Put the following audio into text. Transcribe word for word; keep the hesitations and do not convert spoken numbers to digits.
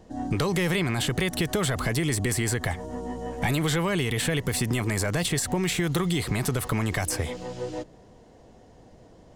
Долгое время наши предки тоже обходились без языка. Они выживали и решали повседневные задачи с помощью других методов коммуникации.